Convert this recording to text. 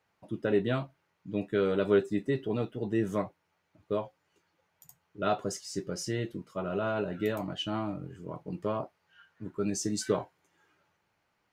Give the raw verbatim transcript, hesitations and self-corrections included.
tout allait bien. Donc euh, la volatilité tournait autour des vingt. D'accord? Là, après ce qui s'est passé, tout le tralala, la guerre, machin, je vous raconte pas, vous connaissez l'histoire.